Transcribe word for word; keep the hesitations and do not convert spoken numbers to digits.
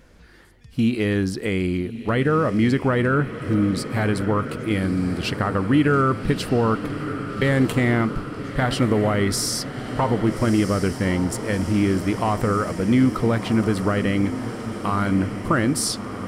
He is a writer, a music writer, who's had his work in the Chicago Reader, Pitchfork, Bandcamp, Passion of the Weiss, probably plenty of other things. And he is the author of a new collection of his writing on Prince,